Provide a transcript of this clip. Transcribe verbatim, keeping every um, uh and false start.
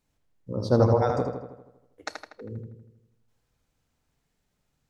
عشان اخوات.